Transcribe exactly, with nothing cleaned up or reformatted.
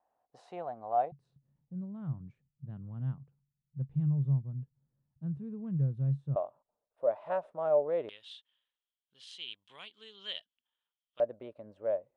the ceiling lights in the lounge then went out. The panels opened, and through the windows I saw, for a half-mile radius, the sea brightly lit by the beacon's ray.